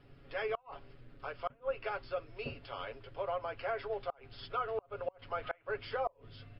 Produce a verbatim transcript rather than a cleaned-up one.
day off. I finally got some me time to put on my casual tights, snuggle up, and watch my favorite shows.